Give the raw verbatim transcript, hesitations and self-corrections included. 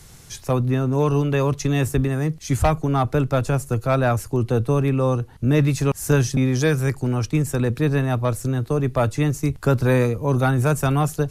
sau din oriunde, oricine este binevenit și fac un apel pe această cale ascultătorilor, medicilor, să-și dirigeze cunoștințele, prietenii, aparținătorii, pacienții către organizația noastră